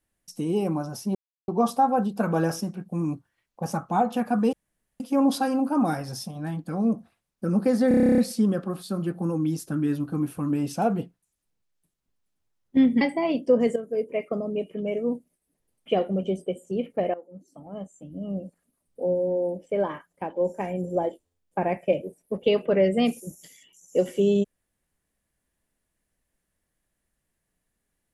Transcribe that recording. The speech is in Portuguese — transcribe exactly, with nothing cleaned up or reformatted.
temas, assim. Eu gostava de trabalhar sempre com, com essa parte e acabei que eu não saí nunca mais, assim, né? Então, eu nunca exerci minha profissão de economista mesmo que eu me formei, sabe? Uhum. Mas aí, tu resolveu ir para economia primeiro de algum motivo específico? Era algum sonho, assim? Ou, sei lá, acabou caindo lá de paraquedas? Porque eu, por exemplo, eu fiz